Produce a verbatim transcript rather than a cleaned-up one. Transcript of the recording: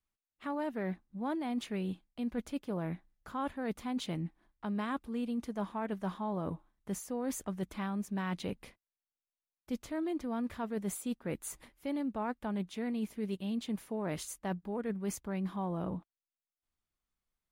However, one entry, in particular, caught her attention, a map leading to the heart of the hollow, the source of the town's magic. Determined to uncover the secrets, Finn embarked on a journey through the ancient forests that bordered Whispering Hollow.